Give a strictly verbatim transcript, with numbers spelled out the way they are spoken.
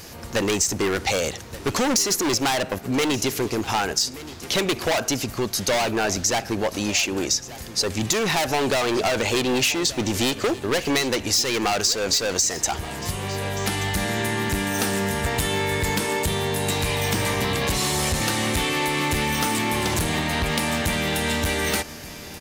that needs to be repaired. The cooling system is made up of many different components. It can be quite difficult to diagnose exactly what the issue is. So if you do have ongoing overheating issues with your vehicle, I recommend that you see a motor service service centre.